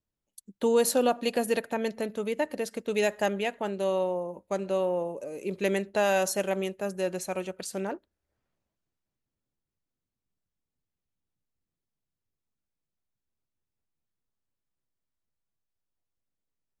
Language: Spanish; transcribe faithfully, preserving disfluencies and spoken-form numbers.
¿Tú eso lo aplicas directamente en tu vida? ¿Crees que tu vida cambia cuando, cuando eh, implementas herramientas de desarrollo personal?